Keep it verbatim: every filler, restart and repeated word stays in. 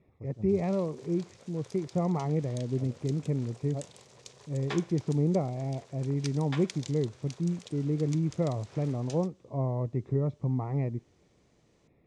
Ja, det er jo ikke måske så mange, der vil genkende til. Øh, ikke desto mindre er, er det et enormt vigtigt løb, fordi det ligger lige før Flandern Rundt, og det køres på mange af de